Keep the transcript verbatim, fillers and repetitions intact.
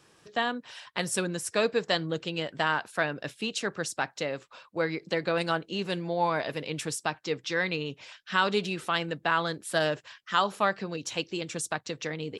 them. And so in the scope of then looking at that from a feature perspective, where they're going on even more of an introspective journey, how did you find the balance of how far can we take the introspective journey that